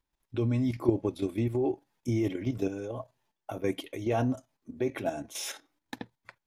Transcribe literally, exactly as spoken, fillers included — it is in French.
Domenico Pozzovivo y est le leader avec Jan Bakelants.